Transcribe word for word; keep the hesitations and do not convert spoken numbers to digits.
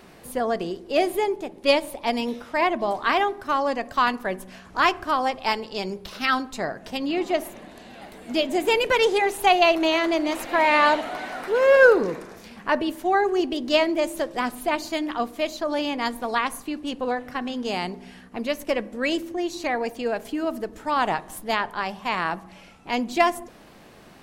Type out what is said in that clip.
facility. Isn't this an incredible, I don't call it a conference, I call it an encounter. Can you just, does anybody here say amen in this crowd? Woo! Uh, before we begin this uh, session officially, and as the last few people are coming in, I'm just going to briefly share with you a few of the products that I have, and just